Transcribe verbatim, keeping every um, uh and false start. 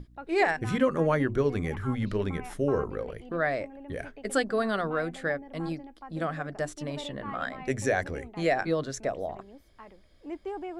Yeah. If you don't know why you're building it, who are you building it for, really? Right. Yeah. It's like going on a road trip and you you don't have a destination in mind. Exactly. Yeah. You'll just get lost.